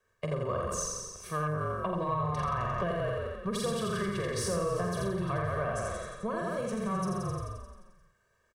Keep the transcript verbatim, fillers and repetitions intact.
in the woods for a long time, but we're social creatures, so that's really hard for us. One of the things I found so